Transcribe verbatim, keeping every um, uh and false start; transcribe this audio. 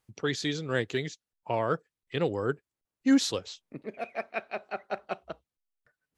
preseason rankings are, in a word, useless.